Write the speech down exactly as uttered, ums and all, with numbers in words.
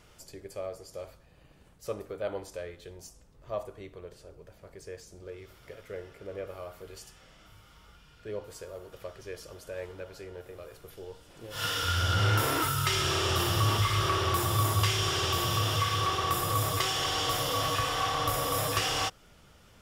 two guitars and stuff, suddenly put them on stage, and half the people are just like, what the fuck is this, and leave, get a drink, and then the other half are just the opposite, like, what the fuck is this, I'm staying, I've never seen anything like this before. Yeah.